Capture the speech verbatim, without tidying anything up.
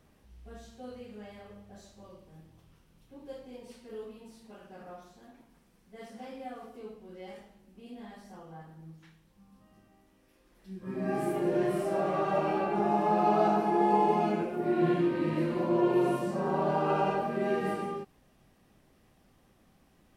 Pastor d'Israel, escolta, tu que tens querubins per carrossa, desvella el teu poder, vine a salvar-nos.